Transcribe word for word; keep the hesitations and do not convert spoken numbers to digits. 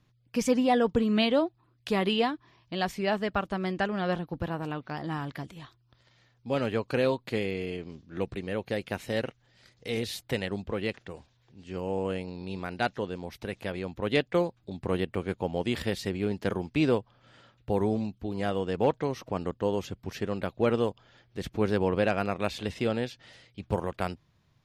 ¿qué sería lo primero que haría en la ciudad departamental una vez recuperada la, la alcaldía? Bueno, yo creo que lo primero que hay que hacer es tener un proyecto. Yo en mi mandato demostré que había un proyecto, un proyecto que, como dije, se vio interrumpido por un puñado de votos cuando todos se pusieron de acuerdo después de volver a ganar las elecciones y, por lo tanto,